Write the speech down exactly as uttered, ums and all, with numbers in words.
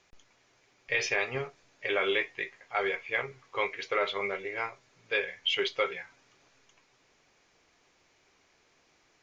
Ese año, el Athletic Aviación conquistó la segunda liga de su historia.